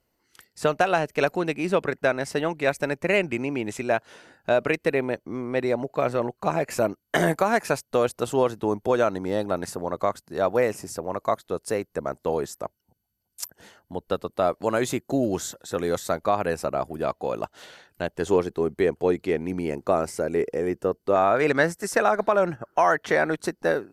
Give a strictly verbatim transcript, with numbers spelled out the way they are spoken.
Se on tällä hetkellä kuitenkin Iso-Britanniassa jonkinasteinen trendinimi, sillä britteiden median mukaan se on ollut kahdeksan, kahdeksantoista suosituin pojan nimi Englannissa vuonna kaksi, ja Walesissa vuonna kaksituhattaseitsemäntoista. Mutta tota, vuonna yhdeksänkymmentäkuusi se oli jossain kahdensadan hujakoilla näiden suosituimpien poikien nimien kanssa. Eli, eli tota, ilmeisesti siellä aika paljon Archeja nyt sitten